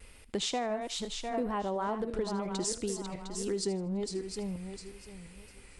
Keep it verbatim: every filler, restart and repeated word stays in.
The sheriff, who had allowed the prisoner to speak, resumed.